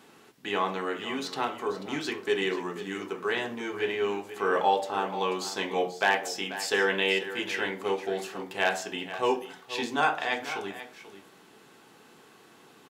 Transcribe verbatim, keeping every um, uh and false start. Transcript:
Beyond the reviews, time for a music video review. The brand new video for All Time Low's single Backseat Serenade, featuring vocals from Cassadee Pope. She's not actually